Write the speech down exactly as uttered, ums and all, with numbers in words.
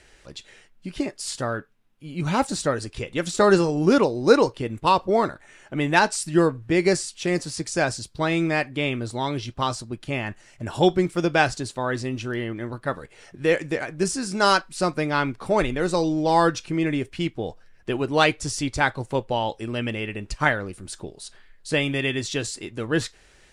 You can't start. You have to start as a kid. You have to start as a little, little kid in Pop Warner. I mean, that's your biggest chance of success, is playing that game as long as you possibly can and hoping for the best as far as injury and recovery. There, there, this is not something I'm coining. There's a large community of people that would like to see tackle football eliminated entirely from schools, saying that it is just the risk.